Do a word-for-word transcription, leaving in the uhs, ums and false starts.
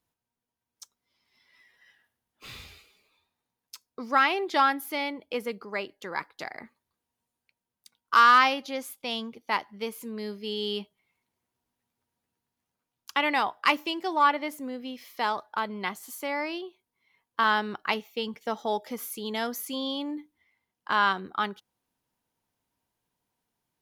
Rian Johnson is a great director. I just think that this movie, I don't know. I think a lot of this movie felt unnecessary. Um, I think the whole casino scene um, on